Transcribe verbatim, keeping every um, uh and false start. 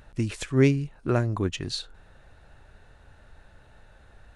The three languages.